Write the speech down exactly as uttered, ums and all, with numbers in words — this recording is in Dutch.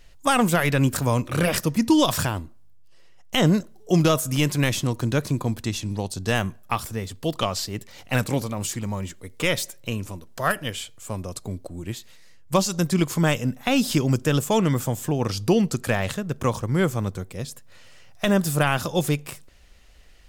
Waarom zou je dan niet gewoon recht op je doel afgaan? En omdat de International Conducting Competition Rotterdam achter deze podcast zit en het Rotterdamse Philharmonisch Orkest een van de partners van dat concours is, was het natuurlijk voor mij een eitje om het telefoonnummer van Floris Don te krijgen, de programmeur van het orkest, en hem te vragen of ik